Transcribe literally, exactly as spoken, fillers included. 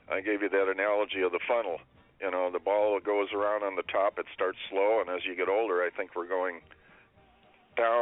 I gave you that analogy of the funnel. You know, the ball goes around on the top, it starts slow, and as you get older, I think we're going down